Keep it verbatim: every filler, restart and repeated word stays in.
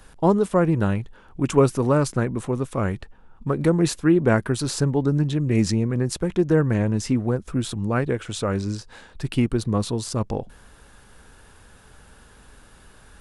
On the Friday night, which was the last night before the fight, Montgomery's three backers assembled in the gymnasium and inspected their man as he went through some light exercises to keep his muscles supple.